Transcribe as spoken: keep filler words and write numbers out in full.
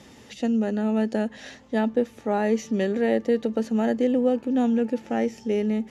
Section बना हुआ था जहाँ पे फ्राइज मिल रहे थे, तो बस हमारा दिल हुआ क्यों ना हम लोग के फ्राइज ले लें।